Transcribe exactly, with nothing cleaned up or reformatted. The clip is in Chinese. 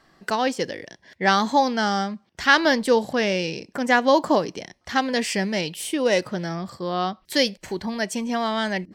高一些的人，然后呢他们就会更加 vocal 一点，他们的审美趣味可能和最普通的千千万万的